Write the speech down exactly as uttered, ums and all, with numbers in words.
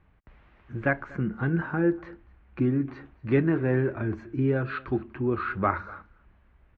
Sachsen-Anhalt gilt generell als eher strukturschwach.